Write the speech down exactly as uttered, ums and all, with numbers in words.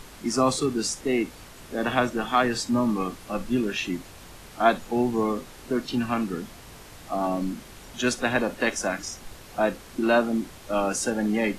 is also the state that has the highest number of dealerships at over thirteen hundred, um, just ahead of Texas at eleven seventy-eight